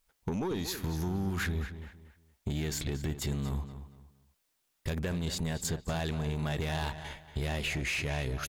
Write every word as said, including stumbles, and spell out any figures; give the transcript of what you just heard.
Умоюсь в луже, если дотяну. Когда мне снятся пальмы и моря, я ощущаю,